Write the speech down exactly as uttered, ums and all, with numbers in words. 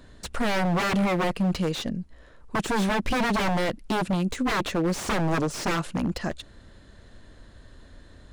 Brown read her recantation, which was repeated on that evening to Rachel with some little softening touch.